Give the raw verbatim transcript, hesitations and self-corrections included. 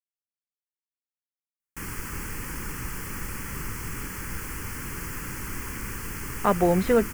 아, 뭐 음식을